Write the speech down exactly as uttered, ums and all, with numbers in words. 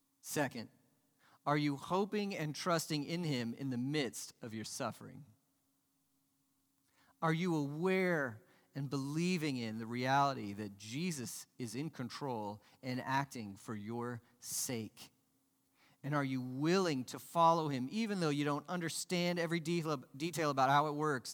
Second, are you hoping and trusting in him in the midst of your suffering? Are you aware and believing in the reality that Jesus is in control and acting for your sake? And are you willing to follow him even though you don't understand every detail about how it works,